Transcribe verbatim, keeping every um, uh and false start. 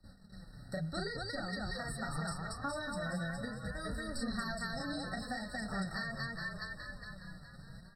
The bullet dome has not, however, been proven to have any effect on